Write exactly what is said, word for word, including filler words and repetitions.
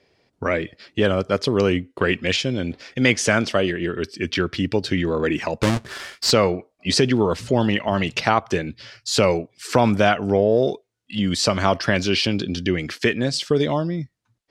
Right. Yeah, no, that's a really great mission, and it makes sense, right? You're, you're, it's, it's your people who you're already helping. So you said you were a former Army captain. So from that role, you somehow transitioned into doing fitness for the Army?